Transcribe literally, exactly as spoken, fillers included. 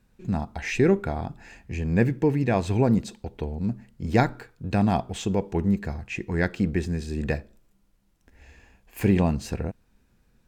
a široká, že nevypovídá zhola nic o tom, jak daná osoba podniká, či o jaký biznis jde. Freelancer